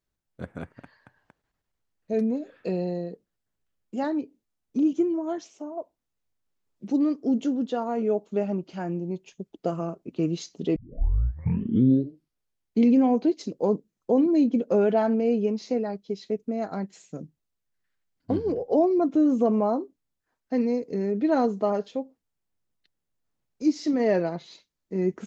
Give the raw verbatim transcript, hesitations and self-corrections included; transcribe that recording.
Hani e, yani ilgin varsa bunun ucu bucağı yok ve hani kendini çok daha geliştirebilirsin. İlgin olduğu için o, onunla ilgili öğrenmeye, yeni şeyler keşfetmeye açsın. Hı Ama hı. olmadığı zaman hani e, biraz daha çok işime yarar e,